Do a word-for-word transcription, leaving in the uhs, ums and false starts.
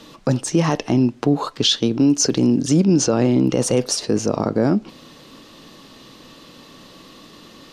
Und sie hat ein Buch geschrieben zu den sieben Säulen der Selbstfürsorge.